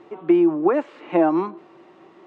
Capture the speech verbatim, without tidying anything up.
be with him